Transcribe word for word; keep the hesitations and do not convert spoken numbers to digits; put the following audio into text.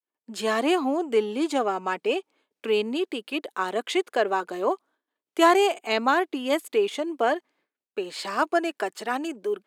જ્યારે હું દિલ્હી જવા માટે ટ્રેનની ટિકિટ આરક્ષિત કરવા ગયો ત્યારે એમ.આર.ટી.એસ. સ્ટેશન પર પેશાબ અને કચરાની દુર્ગંધ